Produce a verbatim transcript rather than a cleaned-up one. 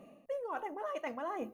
จริงเหรอแต่งเมื่อไหร่แต่งเมื่อไหร่